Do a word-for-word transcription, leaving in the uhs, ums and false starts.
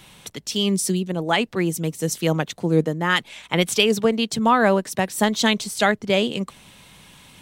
to the teens, so even a light breeze makes us feel much cooler than that. And it stays windy tomorrow. Expect sunshine to start the day. In-